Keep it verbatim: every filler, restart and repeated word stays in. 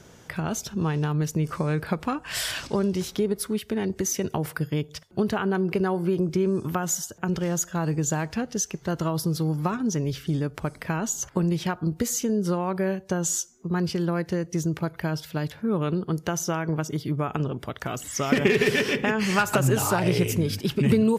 Mein Name ist Nicole Köpper und ich gebe zu, ich bin ein bisschen aufgeregt. Unter anderem genau wegen dem, was Andreas gerade gesagt hat. Es gibt da draußen so wahnsinnig viele Podcasts und ich habe ein bisschen Sorge, dass manche Leute diesen Podcast vielleicht hören und das sagen, was ich über andere Podcasts sage. Ja, was das oh ist, sage ich jetzt nicht. Ich bin nur